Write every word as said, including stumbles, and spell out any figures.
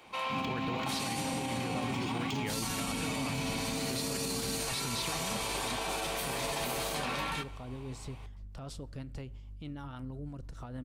or at the website w w radio dot com. Just click podcast instructor. Qaadaysi taasoo keentay in aan lagu martiqaadan